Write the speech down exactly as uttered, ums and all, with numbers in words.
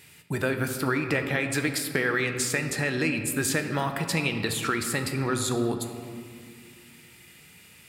With over three decades of experience, Scentair leads the scent marketing industry, scenting resorts,